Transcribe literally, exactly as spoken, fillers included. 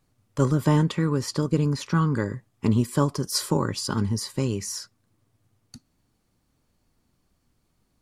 The Levanter was still getting stronger, and he felt its force on his face.